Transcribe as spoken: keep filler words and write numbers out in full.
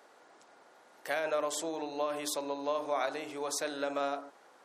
كان رسول الله صلى الله عليه وسلم